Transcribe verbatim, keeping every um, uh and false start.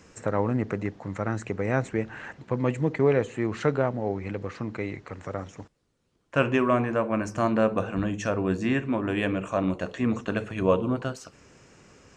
راوړنې په دې کنفرانس کې بیان شوې. په مجموع کې ویلی شو یو ښه ګام او هیله بښونکی کنفرانس و. تر دې وړاندې د افغانستان د بهرنیو چارو وزیر مولوي امیر خان متقي مختلفو هیوادونو ته